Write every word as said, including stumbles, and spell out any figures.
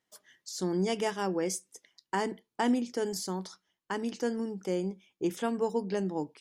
sont Niagara West, Hamilton Centre, Hamilton Mountain et Flamborough Glenbrook.